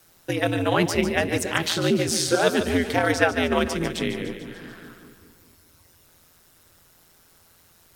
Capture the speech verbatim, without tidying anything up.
an anointing, and it's actually his servant who carries out the anointing of Jesus.